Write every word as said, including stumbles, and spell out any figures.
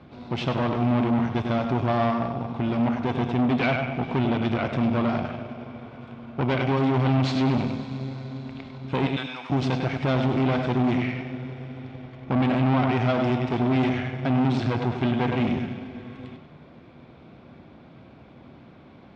وشر الأمور محدثاتها وكل محدثة بدعة وكل بدعة ضلالة. وبعد أيها المسلمون، فإن النفوس تحتاج إلى ترويح، ومن أنواع هذه الترويح النزهة في البرية.